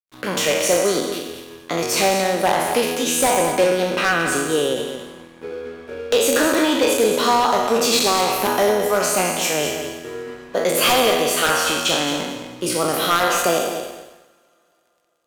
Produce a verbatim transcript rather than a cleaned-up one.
trips a week and a turnover of fifty-seven billion pounds a year. It's a company that's been part of British life for over a century, but the tale of this high street giant is one of high stakes